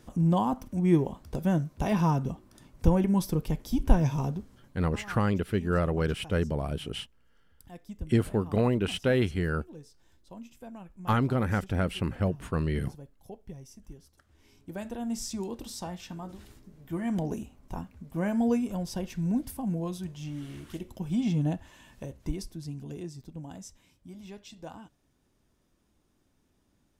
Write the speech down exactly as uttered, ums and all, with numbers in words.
Not will, ó. Tá vendo? Tá errado, ó. Então ele mostrou que aqui tá errado. And I was trying to figure out a way to stabilize this. If we're going to stay here, I'm going to have to have some help from you. Você vai copiar esse texto. E vai entrar nesse outro site chamado Grammarly, tá? Grammarly é um site muito famoso de que ele corrige, né, é, textos em inglês e tudo mais, e ele já te dá